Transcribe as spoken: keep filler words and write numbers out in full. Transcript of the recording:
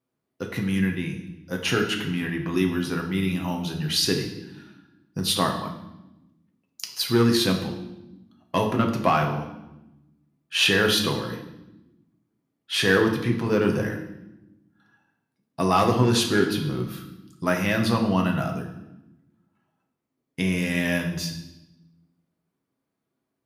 a community, a church community, believers that are meeting in homes in your city, then start one. It's really simple. Open up the Bible, share a story, share with the people that are there, allow the Holy Spirit to move, lay hands on one another, and